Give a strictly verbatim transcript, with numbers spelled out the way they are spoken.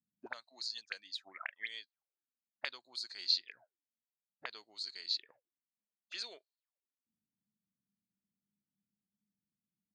这段故事先整理出来，因为太多故事可以写了，太多故事可以写了。其实我